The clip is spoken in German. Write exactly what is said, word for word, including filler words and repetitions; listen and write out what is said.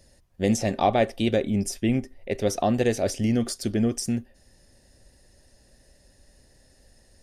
wenn sein Arbeitgeber ihn zwingt, etwas anderes als Linux zu benutzen,